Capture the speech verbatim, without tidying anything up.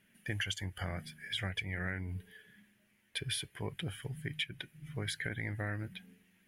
The interesting part is writing your own to support a full-featured voice coding environment.